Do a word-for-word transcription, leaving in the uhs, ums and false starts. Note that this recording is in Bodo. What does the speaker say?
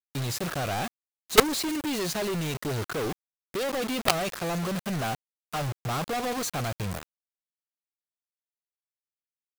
जोंनि सोरखारा जौसिन बिजिरसालिनि गोहोखौ बेबायदि बाङाइ खालामगोन होनना आं माब्लाबाबो सानाखैमोन।